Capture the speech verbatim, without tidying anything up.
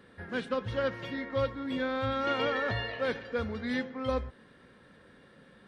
μες στο ψεύτικο δουλειά, παίχτε μου δίπλα.